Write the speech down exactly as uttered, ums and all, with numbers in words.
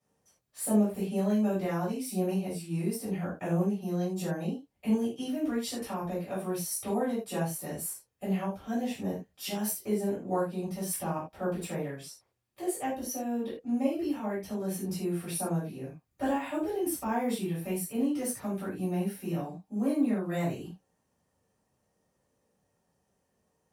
some of the healing modalities Yumi has used in her own healing journey, and we even breach the topic of restorative justice and how punishment just isn't working to stop perpetrators. This episode may be hard to listen to for some of you, but I hope it inspires you to face any discomfort you may feel when you're ready.